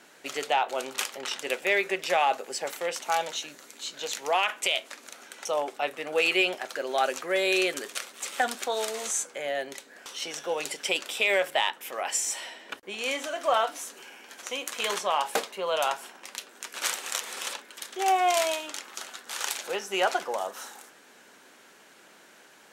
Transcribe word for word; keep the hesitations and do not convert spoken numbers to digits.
We did that one, and she did a very good job. It was her first time, and she, she just rocked it. So I've been waiting. I've got a lot of gray in the temples, and she's going to take care of that for us. These are the gloves. See, it peels off. Peel it off. Yay! Where's the other glove?